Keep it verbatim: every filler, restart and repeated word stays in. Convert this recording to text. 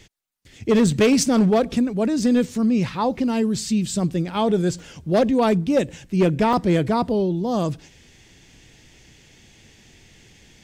It is based on what can what is in it for me. How can I receive something out of this? What do I get? The agape, agapo love